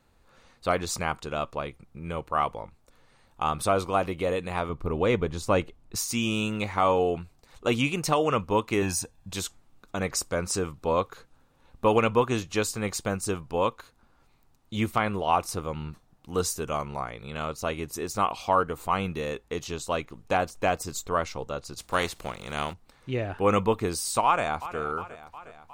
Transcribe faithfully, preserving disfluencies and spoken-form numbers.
So I just snapped it up, like, no problem. Um, so I was glad to get it and have it put away. But just, like, seeing how... Like, you can tell when a book is just an expensive book. But when a book is just an expensive book, you find lots of them listed online. You know, it's like it's it's not hard to find it. It's just like that's that's its threshold. That's its price point, you know? Yeah. But when a book is sought after...